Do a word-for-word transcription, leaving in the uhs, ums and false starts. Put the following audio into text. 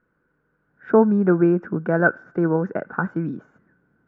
show me the way to Gallop Stables at Pasir Ris